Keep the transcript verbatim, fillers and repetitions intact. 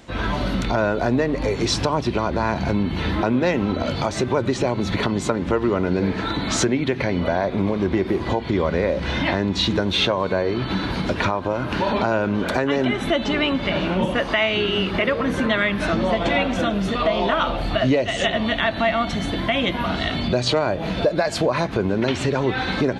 Uh, and then it started like that, and and then I said, well, this album's becoming something for everyone. And then Sunita came back and wanted to be a bit poppy on it, and she done Sade, a cover. Um, and then I guess they're doing things that they they don't want to sing their own songs. They're doing songs that they love, but yes, that, and by artists that they admire. That's right. That, that's what happened. And they said, oh, you know,